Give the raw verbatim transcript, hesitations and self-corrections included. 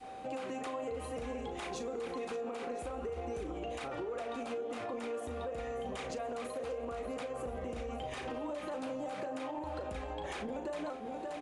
Que eu te conheci, juro tive uma impressão de ti. Agora que eu te conheço bem, já não sei mais viver sem ti. Tu és a minha canuca, muda não, muda.